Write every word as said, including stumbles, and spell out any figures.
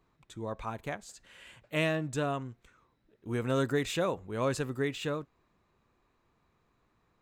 to our podcast. And um, we have another great show. We always have a great show.